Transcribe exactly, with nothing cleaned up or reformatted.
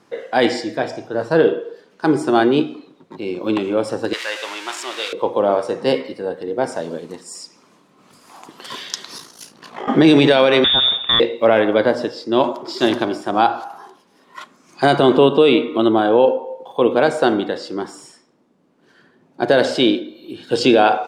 愛し生かしてくださる神様にお祈りを捧げたいと思いますので、心合わせていただければ幸いです。恵みと憐れみでおられる私たちの父なる神様、あなたの尊いお名前を心から賛美いたします。新しい年が